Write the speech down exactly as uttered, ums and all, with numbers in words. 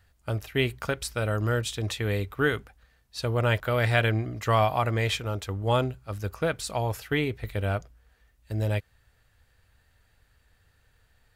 on three clips that are merged into a group. So when I go ahead and draw automation onto one of the clips, all three pick it up, and then I